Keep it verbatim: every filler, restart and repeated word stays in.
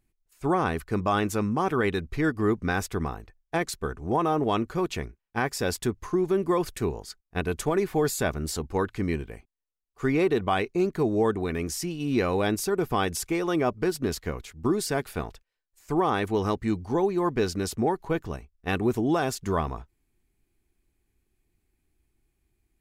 Thrive combines a moderated peer group mastermind, expert one-on-one coaching, access to proven growth tools, and a twenty-four seven support community. Created by Inc award-winning C E O and certified Scaling Up business coach Bruce Eckfeldt, Thrive will help you grow your business more quickly and with less drama.